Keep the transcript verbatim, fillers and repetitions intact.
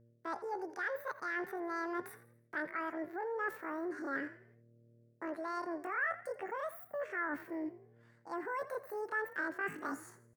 weil ihr die ganze Ernte nehmet, dank eurem wundervollen Herr, und lägen dort die größten Haufen. Ihr holtet sie ganz einfach weg.